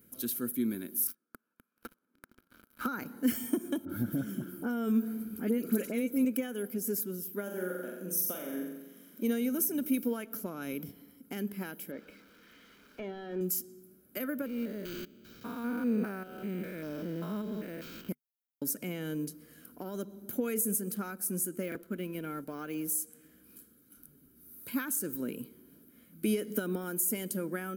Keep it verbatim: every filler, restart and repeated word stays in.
just for a few minutes. Hi. um, I didn't put anything together because this was rather inspired. You know, you listen to people like Clyde and Patrick, and everybody and all the poisons and toxins that they are putting in our bodies passively, be it the Monsanto Roundup